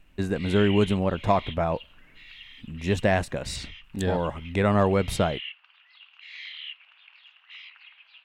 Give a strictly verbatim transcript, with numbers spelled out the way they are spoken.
is that Missouri Woods and Water talked about, just ask us yeah. or get on our website.